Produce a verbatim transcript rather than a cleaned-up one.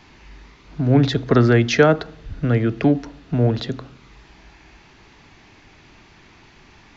мультик про зайчат на ютуб мультик